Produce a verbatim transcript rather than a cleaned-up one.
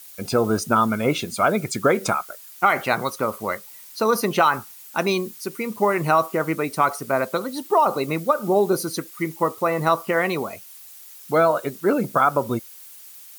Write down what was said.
until this nomination. So I think it's a great topic. All right, John, let's go for it. So listen, John, I mean, Supreme Court in healthcare, everybody talks about it, but just broadly, I mean, what role does the Supreme Court play in healthcare anyway? Well, it really probably